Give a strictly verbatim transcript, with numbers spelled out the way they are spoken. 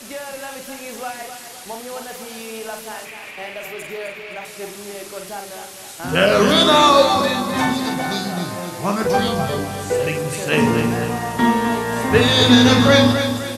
Girl and everything is right. Mommy wanna feel last night, and that's what's good. That's the new contender. There in all in on a dream, setting sailing, spinning a print.